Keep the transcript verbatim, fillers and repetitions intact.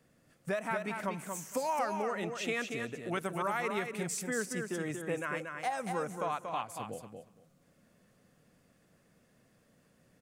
that have become far more enchanted with a variety of conspiracy theories than I ever thought possible.